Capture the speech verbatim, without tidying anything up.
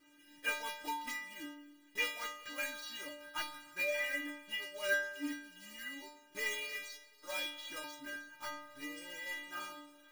It will forgive you. It will cleanse you. And then he will give you his righteousness. And then